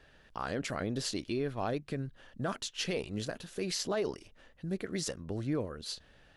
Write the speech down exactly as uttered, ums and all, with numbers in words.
I am trying to see if I can not change that face slightly and make it resemble yours.